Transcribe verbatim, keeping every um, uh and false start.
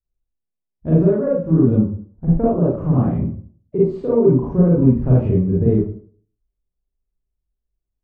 As I read through them, I felt like crying. It's so incredibly touching that they've